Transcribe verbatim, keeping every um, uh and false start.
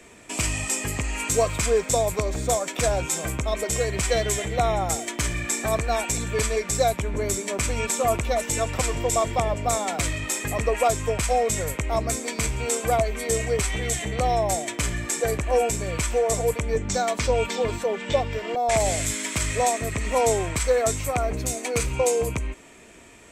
What's with all the sarcasm? I'm the greatest dead or alive. I'm not even exaggerating or being sarcastic. I'm coming from my fine line. I'm the rightful owner. I'ma need you right here with you belong. They owe me for holding it down so for so fucking long. Long and behold, they are trying to withhold